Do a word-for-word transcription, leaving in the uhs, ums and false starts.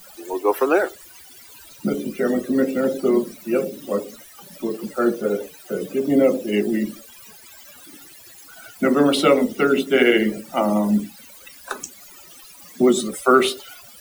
and we'll go from there. Mister Chairman, Commissioner, so, yep, what, we're prepared to, to give you an update. We, November seventh, Thursday, um, was the first